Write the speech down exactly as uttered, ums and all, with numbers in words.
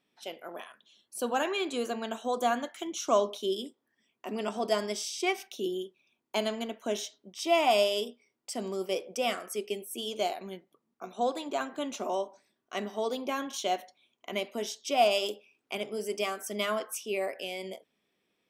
around. So what I'm going to do is I'm going to hold down the Control key, I'm going to hold down the Shift key, and I'm going to push J to move it down. So you can see that I'm, going to, I'm holding down Control, I'm holding down Shift, and I push J, and it moves it down. So now it's here in